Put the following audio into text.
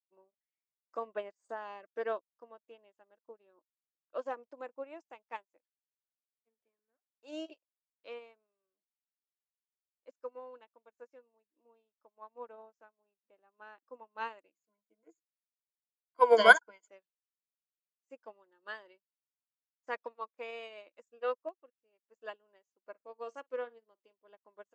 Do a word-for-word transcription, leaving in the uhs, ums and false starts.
conversar, pero como tienes a Mercurio, o sea, tu Mercurio está en Cáncer Entiendo. y, em, es como una conversación muy muy como amorosa, muy de la ma como madre, ¿sí me entiendes? Como más Entonces puede ser, sí, como una madre. O sea, como que es loco porque, pues, la luna es superfogosa, pero al mismo tiempo la conversación